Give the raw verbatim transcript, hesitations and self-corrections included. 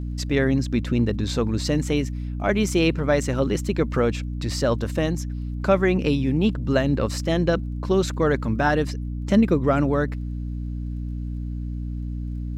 experience between the Dosoglu senseis, R D C A provides a holistic approach to self-defense, covering a unique blend of stand-up, close-quarter combatives, technical groundwork,